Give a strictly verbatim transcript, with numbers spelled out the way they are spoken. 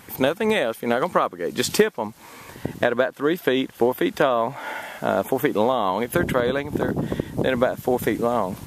If nothing else, if you're not going to propagate, just tip them at about three feet, four feet tall, uh, four feet long. If they're trailing, if they're then about four feet long.